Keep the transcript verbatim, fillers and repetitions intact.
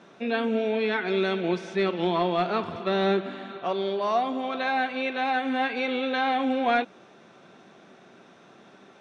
إنه يعلم السر وأخفى الله لا إله إلا هو